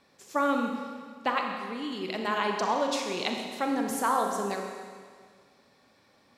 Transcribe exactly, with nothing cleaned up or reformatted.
from that greed and that idolatry and from themselves and their